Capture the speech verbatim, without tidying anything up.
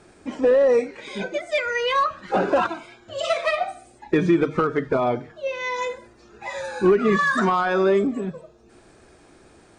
Fake. Is it real? Yes. Is he the perfect dog? Yes. Look, he's smiling.